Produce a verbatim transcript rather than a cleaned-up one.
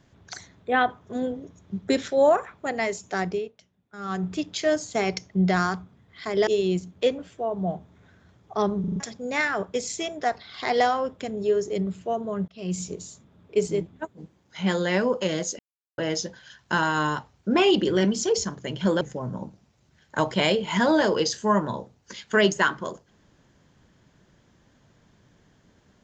Yeah, before when I studied, uh, teacher said that hello is informal. Um, but now it seems that hello can use in formal cases. Is it? Hello is, is uh, maybe, let me say something. Hello formal. Okay, hello is formal. For example,